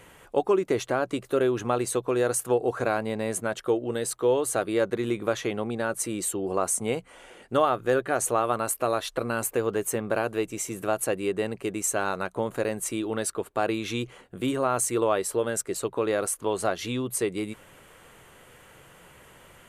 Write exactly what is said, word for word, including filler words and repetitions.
Okolité štáty, ktoré už mali sokoliarstvo ochránené značkou UNESCO, sa vyjadrili k vašej nominácii súhlasne. No a veľká sláva nastala štrnásteho decembra dvetisícdvadsaťjeden, kedy sa na konferencii UNESCO v Paríži vyhlásilo aj slovenské sokoliarstvo za žijúce dedičstvo.